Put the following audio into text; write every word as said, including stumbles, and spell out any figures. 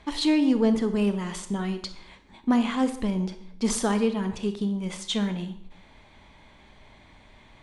After you went away last night, my husband decided on taking this journey.